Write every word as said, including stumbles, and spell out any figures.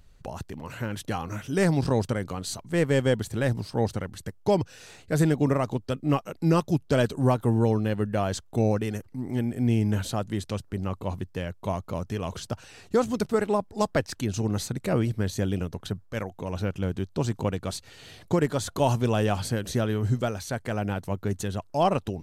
Pahtimon hands down Lehmusroosterin kanssa double-u double-u double-u piste lehmusroosteri piste com ja sinne kun rakutta, na, nakuttelet Rock and Roll Never Dies-koodin, niin saat viisitoista pinnaa kahvitteen ja kaakaotilauksesta. Jos muuten pyörit Lap- Lapetskin suunnassa, niin käy ihmeessä siellä Linnoituksen perukoilla. Sieltä löytyy tosi kodikas, kodikas kahvila ja se, siellä on hyvällä säkällä näet vaikka itseensä Artun